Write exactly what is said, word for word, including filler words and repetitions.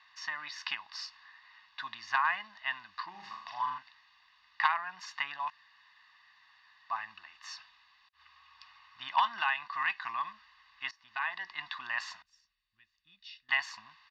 necessary skills to design and improve upon current state of turbine blades. The online curriculum is divided into lessons, with each lesson